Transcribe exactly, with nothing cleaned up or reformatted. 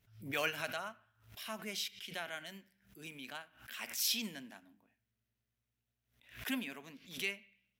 멸하다, 파괴시키다라는 의미가 같이 있는다는 거예요. 그럼 여러분, 이게